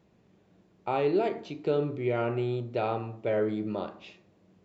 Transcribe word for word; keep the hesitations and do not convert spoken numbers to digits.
I like Chicken Briyani Dum very much